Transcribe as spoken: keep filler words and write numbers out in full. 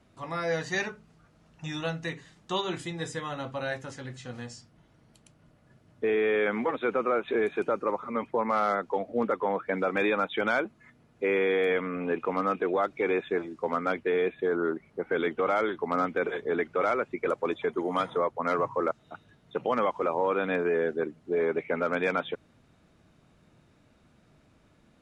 jornada de ayer y durante todo el fin de semana para estas elecciones? Eh, bueno, se está, tra- se está trabajando en forma conjunta con Gendarmería Nacional. Eh, el comandante Walker es el comandante, es el jefe electoral, el comandante electoral, así que la policía de Tucumán se va a poner bajo la, se pone bajo las órdenes de, de, de, de Gendarmería Nacional.